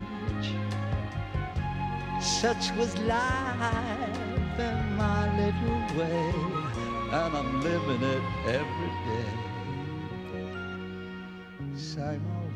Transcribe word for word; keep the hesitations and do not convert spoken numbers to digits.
Such was life in my little way, and I'm living it every day. Same old